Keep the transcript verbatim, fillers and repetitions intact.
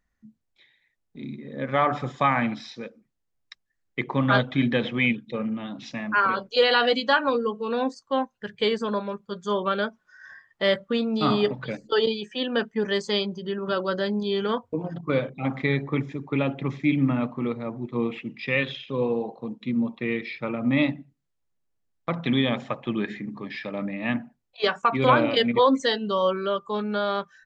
Ralph Fiennes e con Ah, Tilda Swinton ah, a sempre. dire la verità non lo conosco perché io sono molto giovane, e quindi Ah, ho ok. visto i film più recenti di Luca Guadagnino. Comunque anche quel fi- quell'altro film, quello che ha avuto successo con Timothée Chalamet, a parte lui ne ha fatto due film con Chalamet, eh. Sì, ha Io fatto ora anche mi Bones and All con eh,